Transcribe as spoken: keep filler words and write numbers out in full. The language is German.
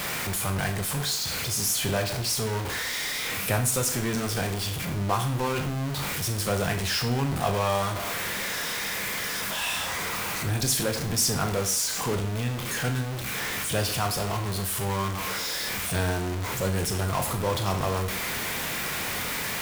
Anfang eingefuchst. Das ist vielleicht nicht so ganz das gewesen, was wir eigentlich machen wollten, beziehungsweise eigentlich schon, aber man hätte es vielleicht ein bisschen anders koordinieren können. Vielleicht kam es einem auch nur so vor, ähm, weil wir jetzt so lange aufgebaut haben, aber